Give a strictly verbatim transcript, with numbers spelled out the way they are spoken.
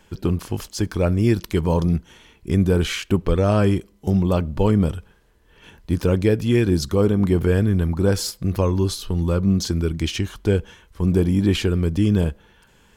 raniert geworden in der Stuperei um Lagbäumer. Die Tragödie ist geurem gewesen in dem größten Verlust von Lebens in der Geschichte von der jüdischen Medina.